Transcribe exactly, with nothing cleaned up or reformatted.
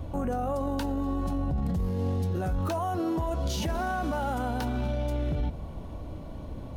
đâu là con một cha mà